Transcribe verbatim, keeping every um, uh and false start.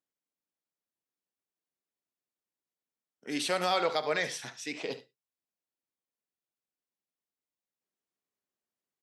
Y yo no hablo japonés, así que